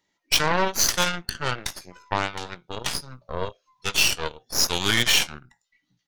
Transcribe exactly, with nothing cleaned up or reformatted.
Charles then turned to the final version of the shelf solution.